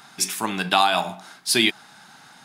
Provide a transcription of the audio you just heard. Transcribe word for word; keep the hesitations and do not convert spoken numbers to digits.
from the dial. So you